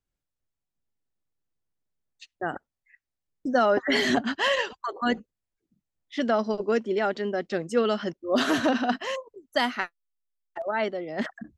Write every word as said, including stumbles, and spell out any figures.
的，是的，我觉得火锅是的，火锅底料真的拯救了很多在海外的人。